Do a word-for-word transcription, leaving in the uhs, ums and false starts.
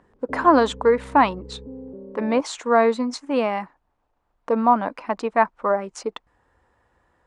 The colours grew faint, the mist rose into the air. The monarch had evaporated.